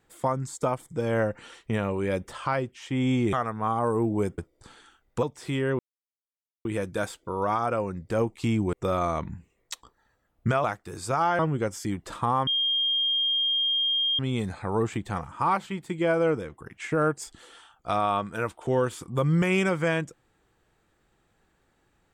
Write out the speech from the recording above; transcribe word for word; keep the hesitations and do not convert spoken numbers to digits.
fun stuff there. You know, we had Taichi, Kanemaru with Beltier. We had Desperado and Doki with um, Black Desire. We got to see Tommy and Hiroshi Tanahashi together. They have great shirts. Um, and of course, the main event